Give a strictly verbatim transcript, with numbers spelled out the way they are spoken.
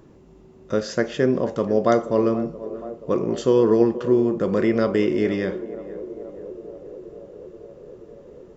A section of the Mobile Column will also roll through the Marina Bay area.